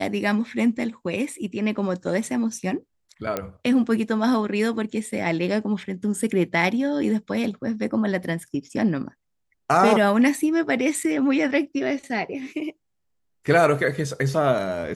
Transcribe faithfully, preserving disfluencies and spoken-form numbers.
digamos, frente al juez y tiene como toda esa emoción. Claro. Es un poquito más aburrido porque se alega como frente a un secretario y después el juez ve como la transcripción nomás. Ah, Pero aún así me parece muy atractiva esa área. claro, que, que esa, esa,